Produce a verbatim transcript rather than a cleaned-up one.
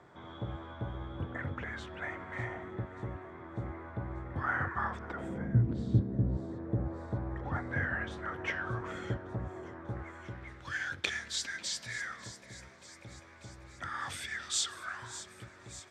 And please blame me. I am off the fence when there is no truth. Where I can't stand still. I feel so wrong.